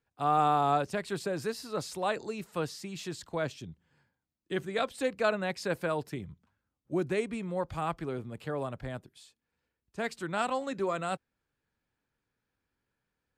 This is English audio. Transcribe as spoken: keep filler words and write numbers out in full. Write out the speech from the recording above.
Uh, Texter says, this is a slightly facetious question. If the Upstate got an X F L team, would they be more popular than the Carolina Panthers? Texter, not only do I not